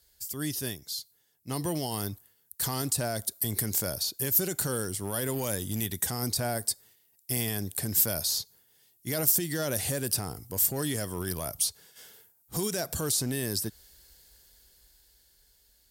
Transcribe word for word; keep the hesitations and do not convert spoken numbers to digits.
Three things. Number one, contact and confess. If it occurs right away, you need to contact and confess. You got to figure out ahead of time before you have a relapse who that person is that